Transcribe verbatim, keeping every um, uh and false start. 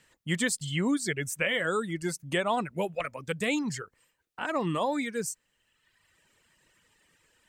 You just use it. It's there. You just get on it. Well, what about the danger? I don't know. You just...